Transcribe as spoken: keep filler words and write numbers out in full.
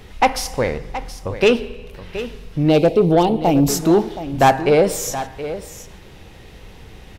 x squared. Okay? Okay? Negative one times two, that is